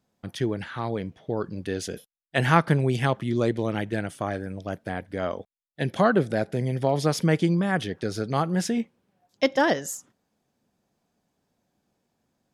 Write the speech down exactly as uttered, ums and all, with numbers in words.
to, and how important is it? And how can we help you label and identify it and let that go? And part of that thing involves us making magic, does it not, Missy? It does.